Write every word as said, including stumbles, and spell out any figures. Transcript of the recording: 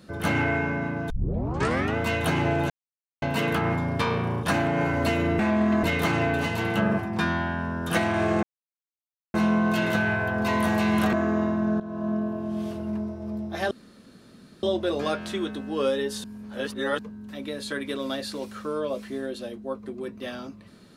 A little bit of luck too with the wood. It's, I get it started to get a nice little curl up here as I work the wood down.